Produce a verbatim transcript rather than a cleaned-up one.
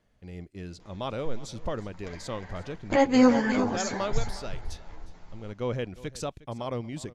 My name is Amato, and this is part of my daily song project. And you can download that at my website. I'm going to go ahead and fix up Amato Music